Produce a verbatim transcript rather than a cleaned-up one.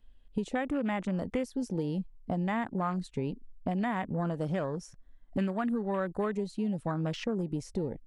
He tried to imagine that this was Lee, and that Longstreet, and that one of the Hills, and the one who wore a gorgeous uniform must surely be Stuart.